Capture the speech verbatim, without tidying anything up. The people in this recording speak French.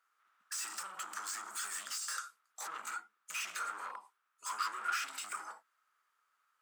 Ces tentes opposées aux grévistes, Kong, Ishikawa, rejoignent Shintino.